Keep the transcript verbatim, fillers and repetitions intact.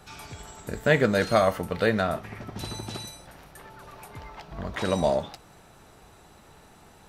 They're thinking they're powerful, but they not. I'm gonna kill them all.